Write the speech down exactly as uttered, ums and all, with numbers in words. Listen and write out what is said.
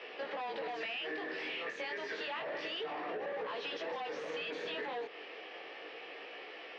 Para outro momento, sendo que aqui a gente pode se desenvolver.